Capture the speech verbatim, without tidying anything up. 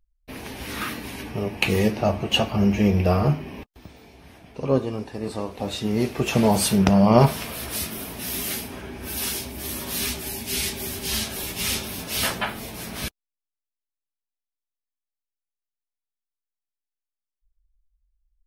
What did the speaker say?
이렇게 다 부착하는 중입니다. 떨어지는 대리석 다시 붙여 놓았습니다.